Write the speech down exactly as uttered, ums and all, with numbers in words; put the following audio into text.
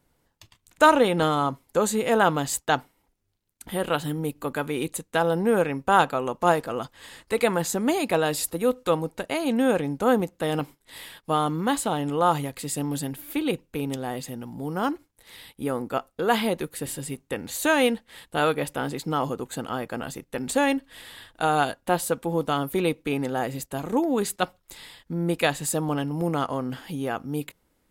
Tarinaa tosi elämästä. Herrasen Mikko kävi itse täällä Nyörin pääkallopaikalla tekemässä meikäläisistä juttua, mutta ei Nyörin toimittajana, vaan mä sain lahjaksi semmoisen filippiiniläisen munan, jonka lähetyksessä sitten söin, tai oikeastaan siis nauhoituksen aikana sitten söin. Ää, tässä puhutaan filippiiniläisistä ruuista, mikä se semmoinen muna on ja mik